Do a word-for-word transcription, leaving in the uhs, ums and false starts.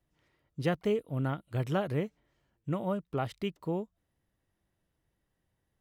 ᱡᱟᱛᱮ ᱚᱱᱟ ᱜᱟᱰᱞᱟᱜ ᱨᱮ ᱱᱚᱜᱼᱚᱭ ᱯᱞᱟᱥᱴᱤᱠ ᱠᱚ